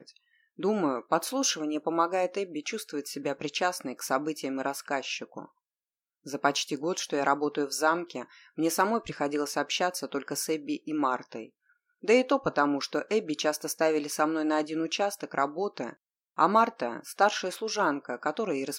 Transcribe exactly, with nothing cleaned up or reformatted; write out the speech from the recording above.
Думаю, подслушивание помогает Эбби чувствовать себя причастной к событиям и рассказчику. За почти год, что я работаю в замке, мне самой приходилось общаться только с Эбби и Мартой. Да и то потому, что Эбби часто ставили со мной на один участок работы, а Марта – старшая служанка, которая и распоряжалась